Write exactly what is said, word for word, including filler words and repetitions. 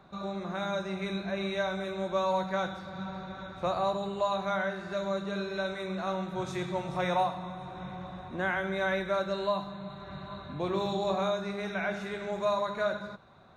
هذه الأيام المباركات فأروا الله عز وجل من أنفسكم خيرا. نعم يا عباد الله، بلوغ هذه العشر المباركات